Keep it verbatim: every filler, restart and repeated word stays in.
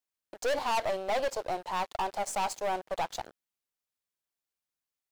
did have a negative impact on testosterone production.